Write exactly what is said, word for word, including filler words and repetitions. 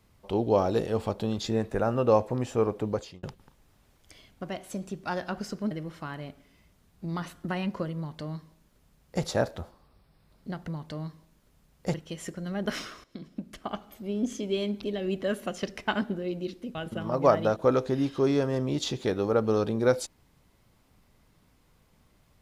uguale e ho fatto un incidente l'anno dopo, mi sono rotto il bacino. Vabbè, senti, a, a questo punto devo fare, ma vai ancora in moto? Eh certo. No, per moto? Eh. Perché secondo me dopo un tot di incidenti la vita sta cercando di dirti cosa. Ma magari. Guarda, quello che dico io ai miei amici è che dovrebbero ringraziare